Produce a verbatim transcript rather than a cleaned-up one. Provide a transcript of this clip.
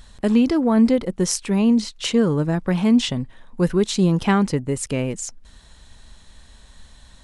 Alida wondered at the strange chill of apprehension with which she encountered this gaze.